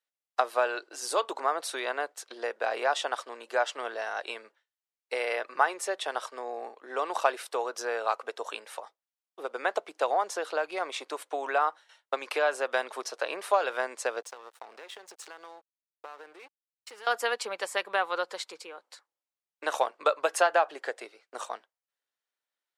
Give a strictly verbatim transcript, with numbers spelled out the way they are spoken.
אבל זו דוגמה מצוינת לבעיה שאנחנו ניגשנו אליה עם מיינדסט שאנחנו לא נוכל לפתור את זה רק בתוך אינפרה. ובאמת הפתרון צריך להגיע משיתוף פעולה במקרה הזה בין קבוצת האינפרה לבין צוות סרבר פאונדיישנס אצלנו ב-אר אנד די. שזה הצוות שמתעסק בעבודות תשתיתיות. נכון, בצד האפליקטיבי, נכון.